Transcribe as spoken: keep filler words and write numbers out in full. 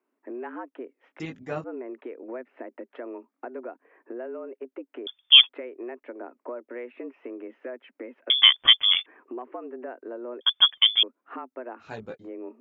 Nahaki state government ke website ta changu aduga lalon itik ke chai natraga corporation singe search page mafam da lalon hapara haiba yengu